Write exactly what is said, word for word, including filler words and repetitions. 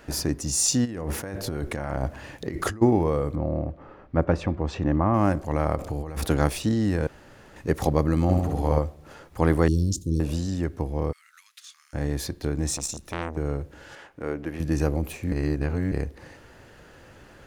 C'est ici, en fait, qu'a éclos mon, ma passion pour le cinéma, et pour la, pour la photographie, et probablement pour, pour les voyages, pour la vie, pour l'autre. Et cette nécessité de, de vivre des aventures et des rues. Et